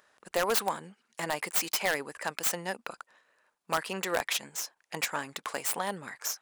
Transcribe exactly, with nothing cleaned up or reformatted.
But there was one, and I could see Terry with compass and notebook, marking directions and trying to place landmarks.